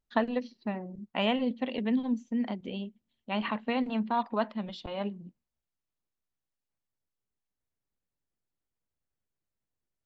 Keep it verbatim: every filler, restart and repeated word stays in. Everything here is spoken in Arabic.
خلف آه، عيال الفرق بينهم السن قد ايه؟ يعني حرفيا ينفع اخواتها مش عيالهم.